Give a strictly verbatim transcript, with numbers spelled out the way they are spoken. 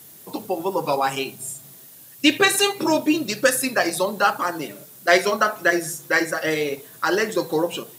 top of all of our heads. The person probing the person that is on that panel, that is on that, that is that is uh, alleged of corruption,